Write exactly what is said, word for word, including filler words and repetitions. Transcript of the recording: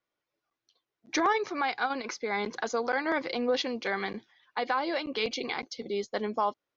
Drawing from my own experience as a learner of English and German, I value engaging activities that involve